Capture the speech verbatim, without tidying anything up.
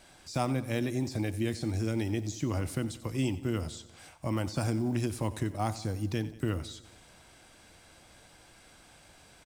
samlet alle internetvirksomhederne i nitten syvoghalvfems på én børs, og man så havde mulighed for at købe aktier i den børs.